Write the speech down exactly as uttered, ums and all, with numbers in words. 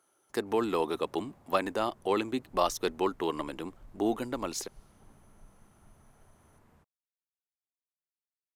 basketball ലോകകപ്പും വനിതാ Olympic basketball ടൂർണമെന്റും ഭൂഖണ്ഡ മത്സരം